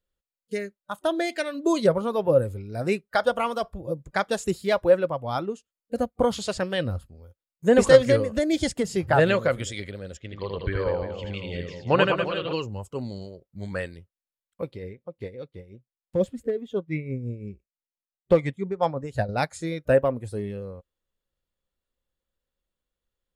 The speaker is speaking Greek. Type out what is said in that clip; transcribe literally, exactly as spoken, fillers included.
Και αυτά με έκαναν μπούγια, πώς να το πω, ρε φίλε. Δηλαδή, κάποια πράγματα, που, κάποια στοιχεία που έβλεπα από άλλους, δεν τα πρόσθεσα σε μένα, ας πούμε. Δεν, Πιστεύεις, κάποιο... δεν, δεν είχες κι εσύ κάποιο. Δεν έχω κάποιο συγκεκριμένο σκηνικό το οποίο έχει μείνει έτσι. Μόνο επαναφέρει τον κόσμο. Αυτό μου, μου μένει. Οκ, οκ, οκ. Πώς πιστεύεις ότι το YouTube είπαμε ότι έχει αλλάξει, τα είπαμε και στο.